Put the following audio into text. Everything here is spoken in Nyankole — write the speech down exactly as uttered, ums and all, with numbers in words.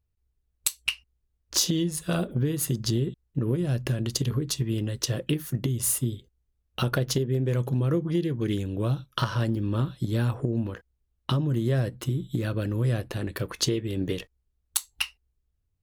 Kizza Besigye niwe yatandikireho ekibiina kya F D C akakyebembera kumara obwire buringwa aha nyuma yahumura. Amuriat yaba niwe yatandika kukyebembera.